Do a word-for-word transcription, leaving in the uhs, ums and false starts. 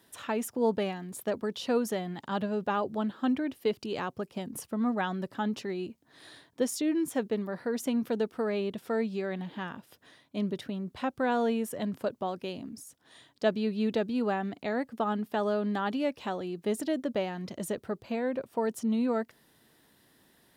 high school bands that were chosen out of about one hundred fifty applicants from around the country. The students have been rehearsing for the parade for a year and a half, in between pep rallies and football games. W U W M Eric Vaughn Fellow Nadia Kelly visited the band as it prepared for its New York